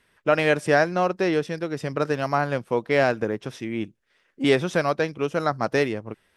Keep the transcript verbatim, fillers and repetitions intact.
La Universidad del Norte yo siento que siempre ha tenido más el enfoque al derecho civil. Y eso se nota incluso en las materias,